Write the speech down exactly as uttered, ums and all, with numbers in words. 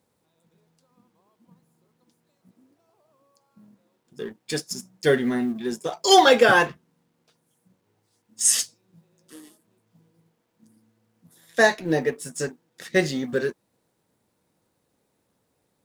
They're just as dirty-minded as the... Oh my god! Fact nuggets, it's a Pidgey, but it...